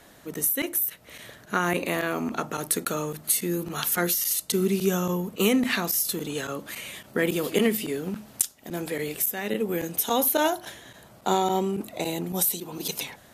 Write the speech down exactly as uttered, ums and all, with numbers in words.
With the sixth, I am about to go to my first studio, in-house studio, radio interview, and I'm very excited. We're in Tulsa, um, and we'll see you when we get there.